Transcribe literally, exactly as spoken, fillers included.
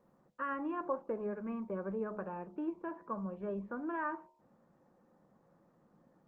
Anya posteriormente abrió para artistas como Jason Mraz,